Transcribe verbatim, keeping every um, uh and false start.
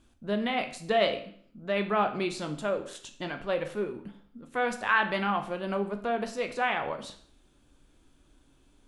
The next day, they brought me some toast and a plate of food. The first I'd been offered in over thirty-six hours.